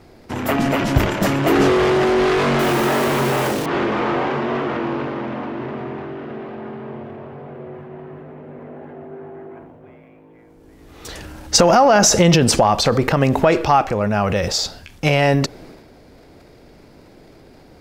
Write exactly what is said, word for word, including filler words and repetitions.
So L S engine swaps are becoming quite popular nowadays, and